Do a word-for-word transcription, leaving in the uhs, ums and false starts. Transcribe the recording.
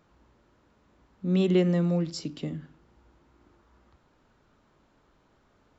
милины мультики